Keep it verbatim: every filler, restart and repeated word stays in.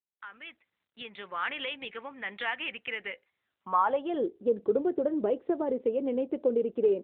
அமித், இன்று வானிலை மிகவும் நன்றாக இருக்கிறது. மாலையில் என் குடும்பத்துடன் பைக் சவாரி செய்ய நினைத்துக் கொண்டிருக்கிறேன்.